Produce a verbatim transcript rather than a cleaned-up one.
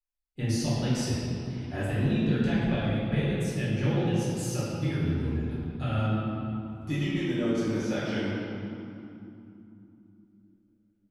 in Salt Lake City. As they leave, they're attacked by bandits, and Joel is severely wounded. Um, Did you do the notes in this section?